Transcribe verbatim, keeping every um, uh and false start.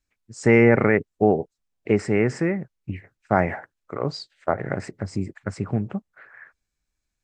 C R O S S y Fire, Crossfire, así, así, así junto.